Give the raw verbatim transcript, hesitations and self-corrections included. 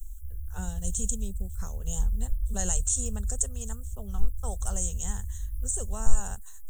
ในที่ที่มีภูเขาเนี่ยเนี่ยหลายๆที่มันก็จะมีน้ำตกน้ำตกอะไรอย่างเงี้ยรู้สึกว่า